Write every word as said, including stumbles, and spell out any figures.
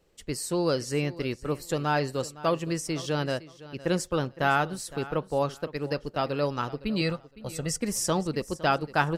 de pessoas entre profissionais do Hospital de Messejana e transplantados foi proposta pelo deputado Leonardo Pinheiro, com subscrição do deputado Carlos